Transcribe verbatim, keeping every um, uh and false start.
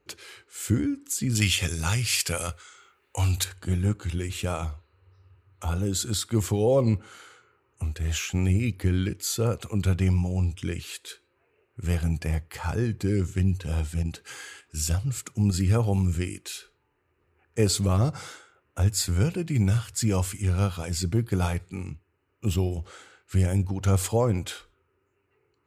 fühlt sie sich leichter und glücklicher. Alles ist gefroren und der Schnee glitzert unter dem Mondlicht, während der kalte Winterwind sanft um sie herum weht. Es war, als würde die Nacht sie auf ihrer Reise begleiten, so wie ein guter Freund.